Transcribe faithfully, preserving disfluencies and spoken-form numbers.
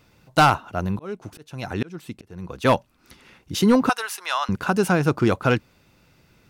없다라는 걸 국세청에 알려줄 수 있게 되는 거죠. 이 신용카드를 쓰면 카드사에서 그 역할을